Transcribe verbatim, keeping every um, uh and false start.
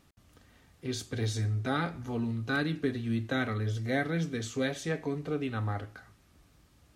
Es presentà voluntari per lluitar a les guerres de Suècia contra Dinamarca.